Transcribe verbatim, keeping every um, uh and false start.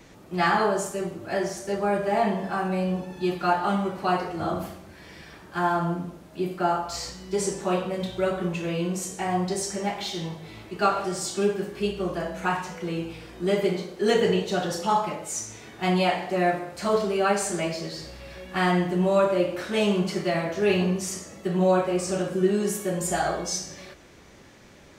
now as they, as they were then. I mean, you've got unrequited love, um, you've got disappointment, broken dreams and disconnection. You've got this group of people that practically live in, live in each other's pockets, and yet they're totally isolated. And the more they cling to their dreams, the more they sort of lose themselves.